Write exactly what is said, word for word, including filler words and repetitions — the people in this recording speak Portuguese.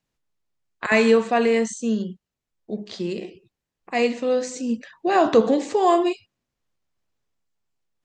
Aí eu falei assim, o quê? Aí ele falou assim, ué, eu tô com fome.